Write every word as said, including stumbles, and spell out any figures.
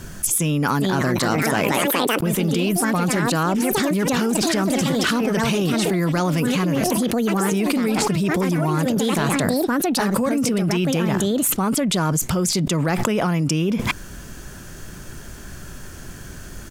Seen on Seen other on job sites. sites. With Indeed sponsored jobs, your post jumps to the top of the page for your relevant candidates. So you can reach the people you want faster. According to Indeed data, sponsored jobs posted directly on Indeed